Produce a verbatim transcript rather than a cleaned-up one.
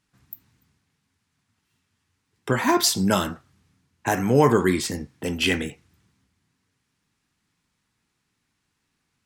Perhaps none had more of a reason than Jimmy.